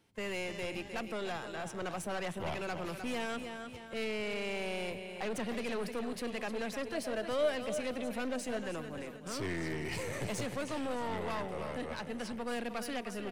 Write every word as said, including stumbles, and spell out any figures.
De, de Eric Clapton la, la semana pasada había gente que no la conocía, eh, hay mucha gente que le gustó mucho el de Camilo sexto y sobre todo el que sigue triunfando ha sido el de los boleros, ¿no? Sí. Ese fue como, wow, haciéndose un poco de repaso ya que es el